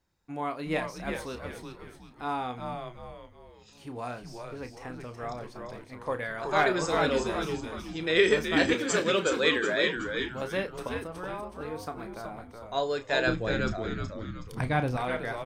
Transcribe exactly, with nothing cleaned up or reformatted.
More, yes, More, absolutely. Yes, absolutely. Um, um, he was. He was, he was like tenth overall or something. And Cordero. I thought he was a little bit. He made. I think it was a little bit later, right? Was it twelfth overall? Like it was something like that. I'll look that up. I got his autograph.